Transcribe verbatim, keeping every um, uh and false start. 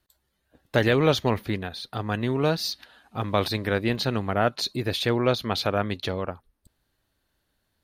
Talleu-les molt fines, amaniu-les amb els ingredients enumerats i deixeu-les macerar mitja hora.